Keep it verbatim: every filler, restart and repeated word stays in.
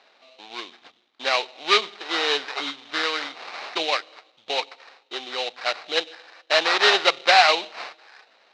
Ruth. Now, Ruth is a very short book in the Old Testament, and it is about